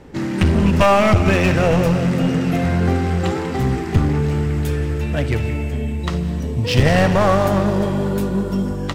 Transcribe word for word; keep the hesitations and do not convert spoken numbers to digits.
Barbados. Thank you. Jam on.